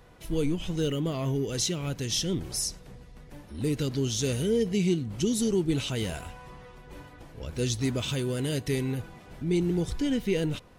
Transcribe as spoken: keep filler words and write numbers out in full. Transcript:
ويحضر معه أشعة الشمس لتضج هذه الجزر بالحياة وتجذب حيوانات من مختلف أنحاء